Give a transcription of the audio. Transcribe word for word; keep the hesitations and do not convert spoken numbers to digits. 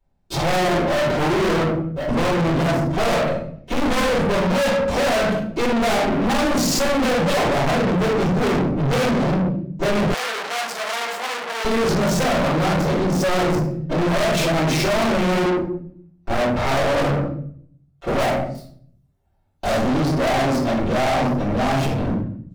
Time a career running against Park. He voted for Rick Park in that one single vote, one hundred fifty-three, billion, then he voted against the last twenty-four years in the Senate. I'm not taking sides in the election. I'm showing you how power corrects. As these guys and gals in Washington